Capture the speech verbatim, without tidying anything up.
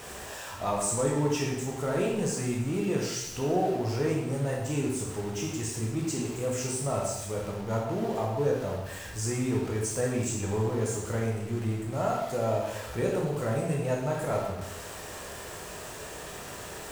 А в свою очередь в Украине заявили, что уже не надеются получить истребители эф шестнадцать в этом году. Об этом заявил представитель ВВС Украины Юрий Игнат. При этом Украина неоднократно